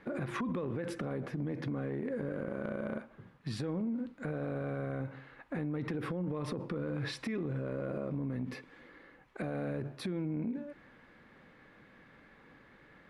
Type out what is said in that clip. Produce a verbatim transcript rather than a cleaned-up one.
een voetbalwedstrijd met mijn uh, zoon. Uh, en mijn telefoon was op uh, stil uh, moment. Uh, toen